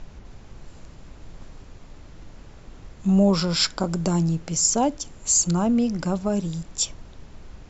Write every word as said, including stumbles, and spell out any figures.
можешь когда не писать с нами говорить